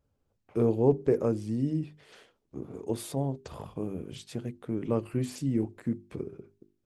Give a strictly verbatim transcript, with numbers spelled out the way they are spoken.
Europe et Asie. Euh, au centre, euh, je dirais que la Russie occupe euh,